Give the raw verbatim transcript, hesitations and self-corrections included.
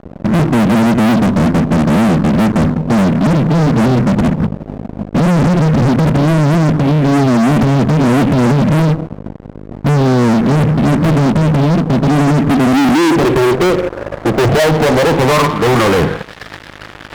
Y que sea el merecedor de un olé.